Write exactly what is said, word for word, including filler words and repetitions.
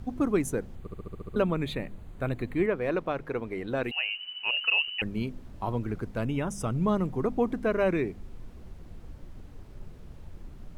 Supervisor நல்ல மனுஷன் தனக்கு கீழே வேலை பார்க்கிறவங்க எல்லாரையும் பண்ணி அவங்களுக்கு தனியா சன்மானம் கூட போட்டு தர்றாரு.